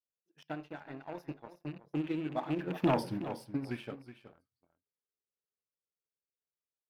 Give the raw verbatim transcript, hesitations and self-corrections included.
stand hier ein Außenposten, um gegenüber Angriffen aus dem Osten sicher